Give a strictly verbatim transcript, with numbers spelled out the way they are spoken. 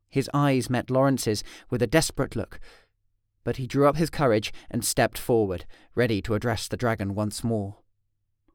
His eyes met Lawrence's with a desperate look, but he drew up his courage and stepped forward, ready to address the dragon once more.